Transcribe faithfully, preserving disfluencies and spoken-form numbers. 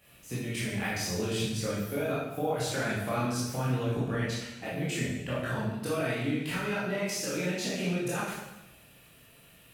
So Nutrien Ag Solutions going further for Australian farmers. Find your local branch at nutrien dot com dot a u. Coming up next, we're going to check in with Duff.